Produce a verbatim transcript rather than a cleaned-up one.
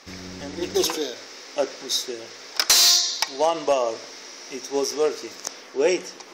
And atmosphere. Atmosphere. One bar. It was working. Wait.